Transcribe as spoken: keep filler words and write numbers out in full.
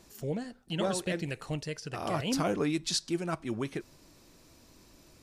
format? You're not well, respecting and, the context of the oh, game? Totally. You're just giving up your wicket.